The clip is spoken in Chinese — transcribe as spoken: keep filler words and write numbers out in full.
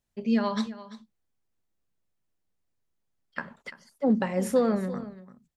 的哦，它它用白色的吗？